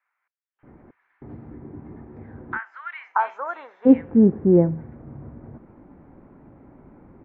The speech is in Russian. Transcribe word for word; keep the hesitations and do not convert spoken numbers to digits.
А зори здесь тихие.